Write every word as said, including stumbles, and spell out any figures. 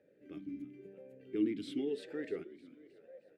Button. You'll need a small screwdriver.